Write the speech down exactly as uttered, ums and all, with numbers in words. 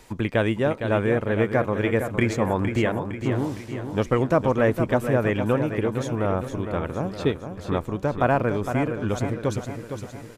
Complicadilla, la de Rebeca Rodríguez Briso Montiano. Nos pregunta por la eficacia del noni, creo que es una fruta, ¿verdad? Sí. Es una fruta para reducir los efectos